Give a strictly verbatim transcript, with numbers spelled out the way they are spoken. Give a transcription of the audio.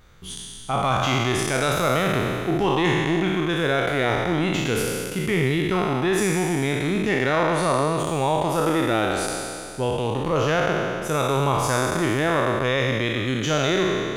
A partir desse cadastramento, o poder público deverá criar políticas que permitam o desenvolvimento integral dos alunos com altas habilidades. O autor do projeto, senador Marcelo Crivella, do P R B do Rio de Janeiro,